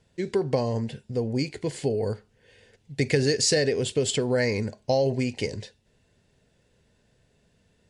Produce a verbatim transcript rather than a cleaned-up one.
super bummed the week before because it said it was supposed to rain all weekend.